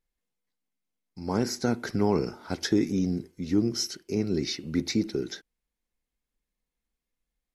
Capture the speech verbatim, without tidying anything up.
Meister Knoll hatte ihn jüngst ähnlich betitelt.